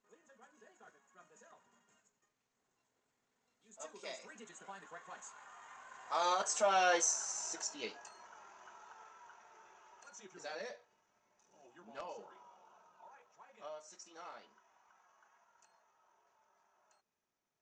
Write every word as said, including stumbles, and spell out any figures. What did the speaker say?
Okay. Uh, let's try sixty-eight. Is that it? No. Uh, sixty-nine.